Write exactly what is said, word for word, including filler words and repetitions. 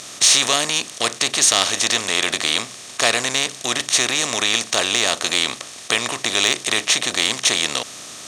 ശിവാനി ഒറ്റയ്ക്ക് സാഹചര്യം നേരിടുകയും കരണിനെ ഒരു ചെറിയ മുറിയിൽ തള്ളിയാക്കുകയും പെൺകുട്ടികളെ രക്ഷിക്കുകയും ചെയ്യുന്നു.